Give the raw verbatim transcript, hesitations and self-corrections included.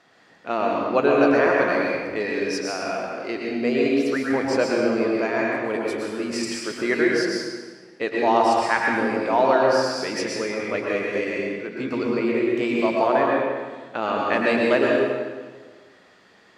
Um, what ended up happening is uh, it made three point seven million dollars back when it was released for theaters. It lost half a million dollars, basically. Like they, they, the people that made it gave up on it, um, and they let it